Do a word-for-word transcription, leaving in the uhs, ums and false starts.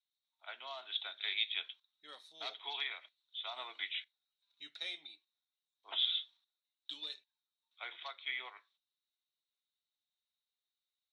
I know I understand. Hey, idiot. You're a fool. Not cool here. Son of a bitch. You pay me. Yes. Do it. I fuck you, you're...